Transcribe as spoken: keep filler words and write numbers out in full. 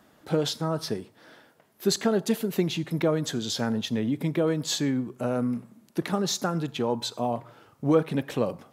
personality. There's kind of different things you can go into as a sound engineer. You can go into, um, the kind of standard jobs are work in a club.